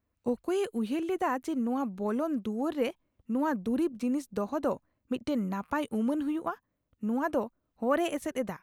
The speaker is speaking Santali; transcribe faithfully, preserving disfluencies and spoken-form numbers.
ᱚᱠᱚᱭᱮ ᱩᱭᱦᱟᱹᱨ ᱞᱮᱫᱟ ᱡᱮ ᱱᱚᱶᱟ ᱵᱚᱞᱚᱱ ᱫᱩᱣᱟᱹᱨ ᱨᱮ ᱱᱚᱶᱟ ᱫᱩᱨᱤᱵ ᱡᱤᱱᱤᱥ ᱫᱚᱦᱚ ᱫᱚ ᱢᱤᱫᱴᱟᱝ ᱱᱟᱯᱟᱭ ᱩᱢᱟᱹᱱ ᱦᱩᱭᱩᱜᱼᱟ ? ᱱᱚᱶᱟ ᱫᱚ ᱦᱚᱨᱼᱮ ᱮᱥᱮᱫ ᱮᱫᱟ ᱾